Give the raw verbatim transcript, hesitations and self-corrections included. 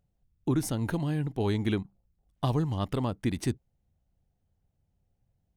ഒരു സംഘമായാണ് പോയെങ്കിലും അവൾ മാത്രമാ തിരിച്ചെ